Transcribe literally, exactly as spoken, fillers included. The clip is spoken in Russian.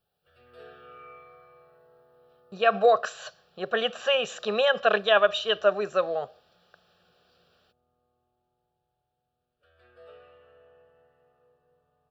Я бокс, я полицейский, ментор я вообще-то вызову.